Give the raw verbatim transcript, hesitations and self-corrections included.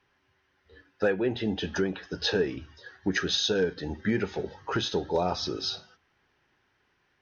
They went in to drink the tea, which was served in beautiful crystal glasses.